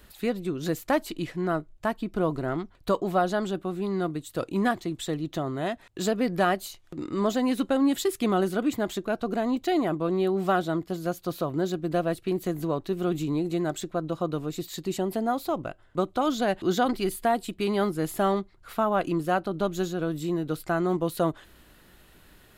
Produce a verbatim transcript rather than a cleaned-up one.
stwierdził, że stać ich na taki program, to uważam, że powinno być to inaczej przeliczone, żeby dać, może nie zupełnie wszystkim, ale zrobić na przykład ograniczenia, bo nie uważam też za stosowne, żeby dawać pięćset złotych w rodzinie, gdzie na przykład dochodowość jest trzy tysiące na osobę. Bo to, że rząd jest stać i pieniądze są, chwała im za to, dobrze, że rodziny dostaną, bo są